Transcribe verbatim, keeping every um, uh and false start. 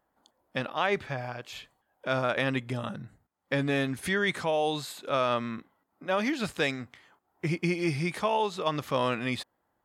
an eye patch, uh, and a gun. And then Fury calls. Um, now, here's the thing. He, he he calls on the phone and he